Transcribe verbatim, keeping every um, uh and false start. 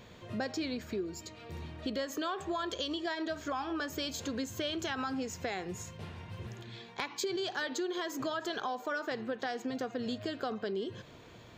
but he refused. He does not want any kind of wrong message to be sent among his fans. Actually, Arjun has got an offer of advertisement of a liquor company